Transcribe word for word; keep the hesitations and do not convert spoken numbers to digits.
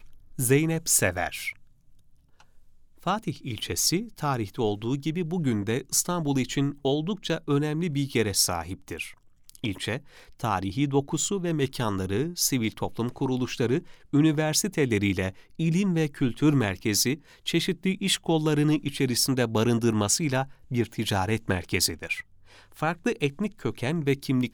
Zeynep sever. Fatih ilçesi, tarihte olduğu gibi bugün de İstanbul için oldukça önemli bir yere sahiptir. İlçe, tarihi dokusu ve mekanları, sivil toplum kuruluşları, üniversiteleriyle ilim ve kültür merkezi, çeşitli iş kollarını içerisinde barındırmasıyla bir ticaret merkezidir. Farklı etnik köken ve kimlik